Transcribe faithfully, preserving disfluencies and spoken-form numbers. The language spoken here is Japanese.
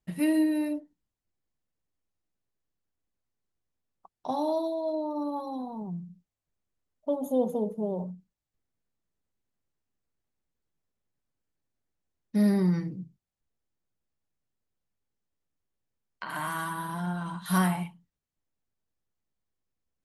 へえ、ああ、ほうほうほうほう。うん。ああ、はい。